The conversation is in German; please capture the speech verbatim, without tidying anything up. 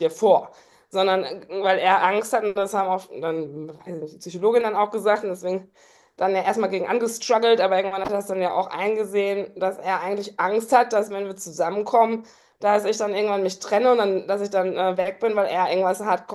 dir vor. Sondern äh, weil er Angst hat, und das haben auch dann weiß nicht, die Psychologin dann auch gesagt, und deswegen dann ja erstmal gegen angestruggelt, aber irgendwann hat er das dann ja auch eingesehen, dass er eigentlich Angst hat, dass wenn wir zusammenkommen, dass ich dann irgendwann mich trenne und dann, dass ich dann äh, weg bin, weil er irgendwas hat